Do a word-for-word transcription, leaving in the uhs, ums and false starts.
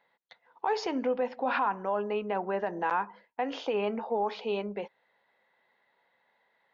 Oes unrhyw beth gwahanol neu newydd yna, yn lle'n holl hen beth?